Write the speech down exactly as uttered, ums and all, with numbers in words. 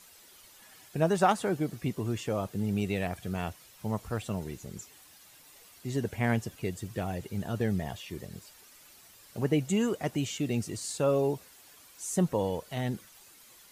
But now there's also a group of people who show up in the immediate aftermath for more personal reasons. These are the parents of kids who've died in other mass shootings. And what they do at these shootings is so simple and